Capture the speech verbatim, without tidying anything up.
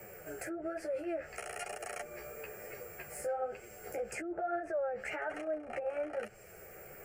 two of us are here. So the two of us are a traveling band of